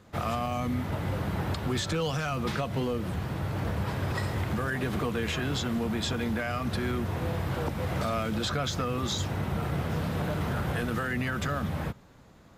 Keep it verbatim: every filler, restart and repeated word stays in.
Um, we still have a couple of very difficult issues, and we'll be sitting down to uh, discuss those in the very near term.